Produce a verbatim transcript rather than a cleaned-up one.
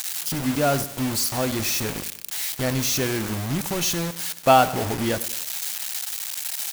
کی دیگه از دوستهای شریر، یعنی شریر رو میکشه بعد با هویت